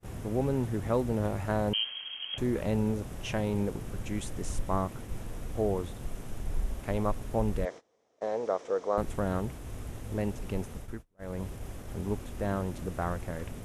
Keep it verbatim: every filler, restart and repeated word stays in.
The woman who held in her hand two ends of the chain that would produce this spark paused, came up upon deck, and, after a glance round, leant against the poop railing and looked down into the barricade.